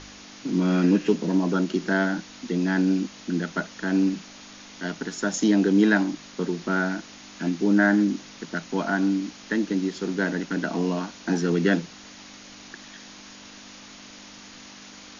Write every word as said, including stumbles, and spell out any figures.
menutup Ramadan kita dengan mendapatkan uh, prestasi yang gemilang berupa ampunan, ketakwaan dan janji surga daripada Allah Azza wa Jalla.